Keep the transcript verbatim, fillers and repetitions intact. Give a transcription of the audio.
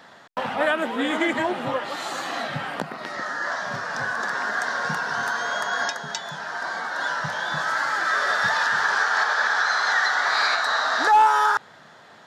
I got a pee. Go for it.